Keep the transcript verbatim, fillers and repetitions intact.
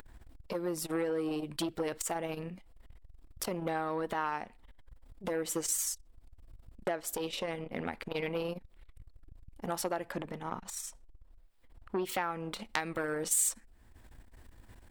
it was really deeply upsetting to know that there was this devastation in my community, and also that it could have been us. We found embers